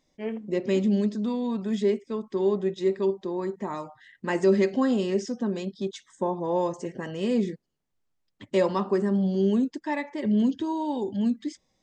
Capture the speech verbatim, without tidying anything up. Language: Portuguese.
Uhum. Depende muito do, do jeito que eu tô, do dia que eu tô e tal. Mas eu reconheço também que, tipo, forró, sertanejo é uma coisa muito caracter, muito, muito